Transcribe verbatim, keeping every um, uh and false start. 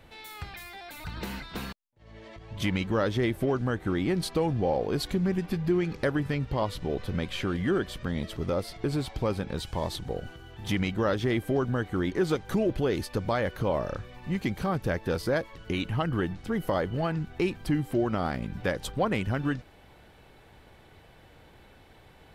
Jimmy Granger Ford Mercury in Stonewall is committed to doing everything possible to make sure your experience with us is as pleasant as possible. Jimmy Granger Ford Mercury is a cool place to buy a car. You can contact us at eight hundred, three five one, eight two four nine. That's one eight hundred,